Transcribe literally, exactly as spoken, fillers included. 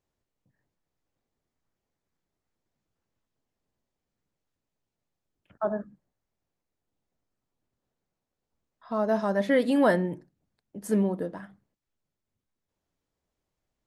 好的，好的，好的，是英文字幕对吧？